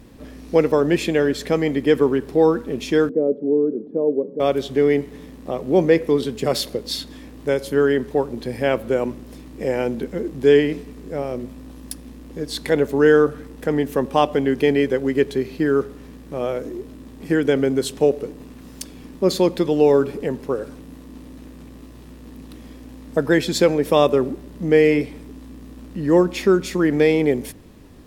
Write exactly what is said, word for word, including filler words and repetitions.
One of our missionaries coming to give a report and share God's word and tell what God is doing, uh, we'll make those adjustments. That's very important to have them. And they, um, it's kind of rare coming from Papua New Guinea that we get to hear, uh, hear them in this pulpit. Let's look to the Lord in prayer. Our gracious Heavenly Father, may your church remain in